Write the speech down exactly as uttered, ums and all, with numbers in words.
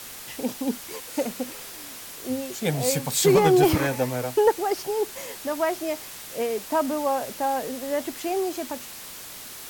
I, przyjemnie się patrzyło na Jeffrey'a Dahmera. No właśnie, no właśnie to było, to znaczy przyjemnie się patrzyło.